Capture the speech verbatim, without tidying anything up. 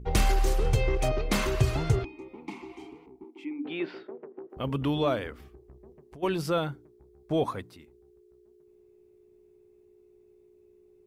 Чингис Абдуллаев. Польза похоти.